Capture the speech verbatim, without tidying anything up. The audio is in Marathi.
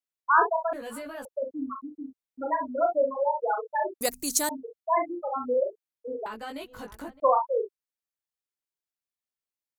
आज आपण रजेवर असल्याची माहिती मला न देणाऱ्या व्यावसायिक व्यक्तीच्या निष्काळजीपणामुळे रागाने खदखदतो आहे.